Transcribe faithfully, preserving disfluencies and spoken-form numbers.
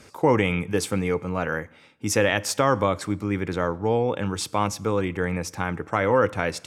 Quoting this from the open letter, he said, "At Starbucks, we believe it is our role and responsibility during this time to prioritize